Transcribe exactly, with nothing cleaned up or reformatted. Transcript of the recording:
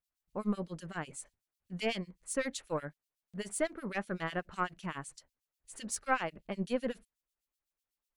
or mobile device. Then, search for the Semper Reformata podcast. Subscribe and give it a